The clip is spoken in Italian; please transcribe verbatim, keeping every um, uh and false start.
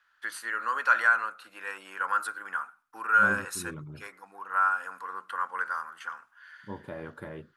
Dovessi dire un nome italiano, ti direi Romanzo Criminale, pur Romanzo essendo Criminale. che Gomorra è un prodotto napoletano, diciamo. Ok, ok.